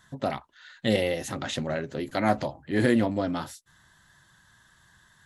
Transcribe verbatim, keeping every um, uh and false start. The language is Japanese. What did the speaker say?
ったら、えー、参加してもらえるといいかなというふうに思います。